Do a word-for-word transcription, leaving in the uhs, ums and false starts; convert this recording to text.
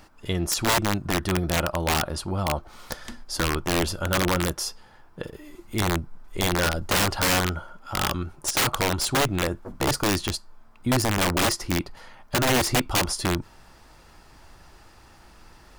in Sweden, they're doing that a lot as well. So there's another one that's in in uh, downtown um, Stockholm, Sweden. It basically is just using their waste heat, and they use heat pumps to